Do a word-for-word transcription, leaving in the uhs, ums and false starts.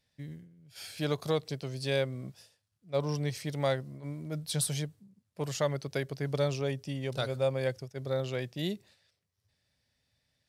wielokrotnie to widziałem na różnych firmach. My często się poruszamy tutaj po tej branży I T i opowiadamy, tak. jak to w tej branży I T.